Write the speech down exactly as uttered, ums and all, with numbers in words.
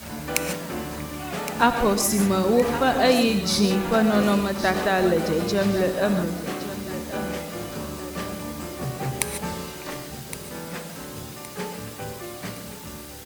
Afɔ si me woƒe eye dzĩ ƒe nɔnɔmetata le dzedzem le eme.